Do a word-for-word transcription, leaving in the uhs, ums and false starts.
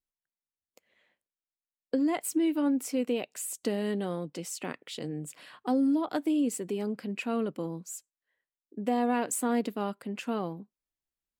Let's move on to the external distractions. A lot of these are the uncontrollables. They're outside of our control.